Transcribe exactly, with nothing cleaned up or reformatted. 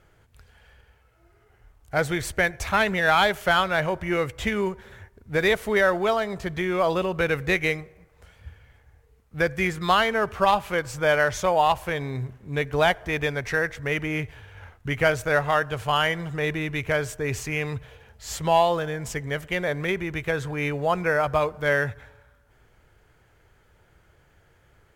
As we've spent time here, I've found, I hope you have too, that if we are willing to do a little bit of digging, that these minor prophets that are so often neglected in the church, maybe because they're hard to find, maybe because they seem small and insignificant, and maybe because we wonder about their